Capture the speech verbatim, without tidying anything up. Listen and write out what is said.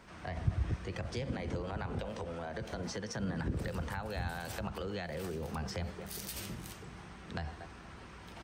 Đây, thì cặp chép này thường nó nằm trong thùng Ripton Selection này nè, để mình tháo ra cái mặt lưỡi ra để review một bạn xem. Đây.